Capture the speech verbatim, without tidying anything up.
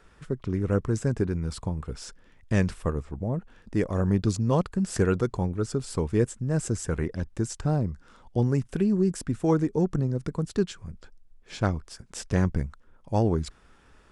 perfectly represented in this Congress. And furthermore, the Army does not consider the Congress of Soviets necessary at this time, only three weeks before the opening of the Constituent. Shouts and stamping, always